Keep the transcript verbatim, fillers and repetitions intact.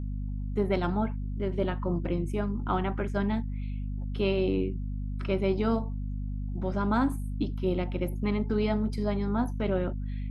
desde el amor, desde la comprensión a una persona que, qué sé yo, vos amás y que la querés tener en tu vida muchos años más, pero